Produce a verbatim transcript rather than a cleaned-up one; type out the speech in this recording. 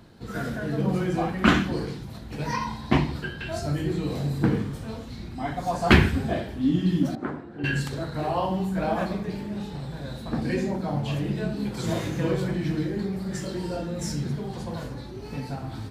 dois aí, quem foi? Estabilizou, não foi? Marca a passagem do pé. Isso. Respira calmo, crava. Três no count aí. Só que dois foi de joelho e um com estabilidade lá em cima.